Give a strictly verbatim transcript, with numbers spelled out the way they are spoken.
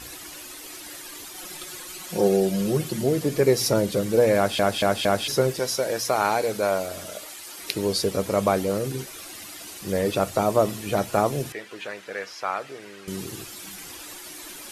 Oh, muito, muito interessante, André. Acho, acho, acho, acho interessante essa, essa área da, que você está trabalhando, né? Já estava já tava um tempo já interessado em